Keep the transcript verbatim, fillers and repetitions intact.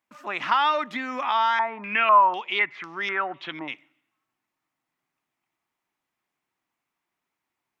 How do I know it's real to me?